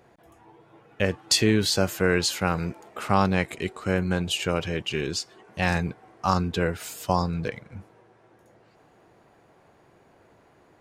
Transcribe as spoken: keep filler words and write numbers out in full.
It too suffers from chronic equipment shortages and underfunding.